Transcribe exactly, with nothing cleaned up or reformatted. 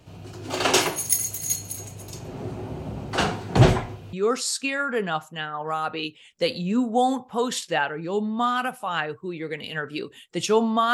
You're scared enough now, Robbie, that you won't post that, or you'll modify who you're going to interview, that you'll modify